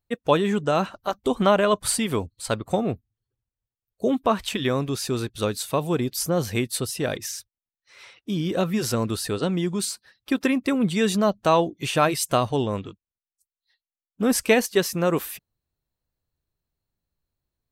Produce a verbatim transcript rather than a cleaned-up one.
e pode ajudar a tornar ela possível. Sabe como? Compartilhando os seus episódios favoritos nas redes sociais e avisando os seus amigos que o trinta e um Dias de Natal já está rolando. Não esquece de assinar o feed